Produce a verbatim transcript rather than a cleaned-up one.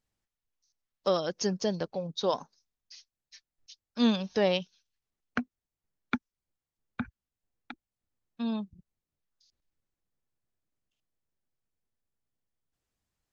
呃真正的工作。嗯，对，嗯